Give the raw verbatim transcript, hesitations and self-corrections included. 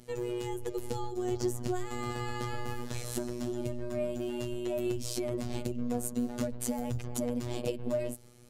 Every day's the before we're just black. From heat and radiation, it must be protected. It wears